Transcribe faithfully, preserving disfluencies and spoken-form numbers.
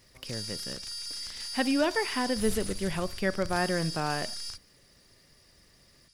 care visit. Have you ever had a visit with your healthcare provider and thought,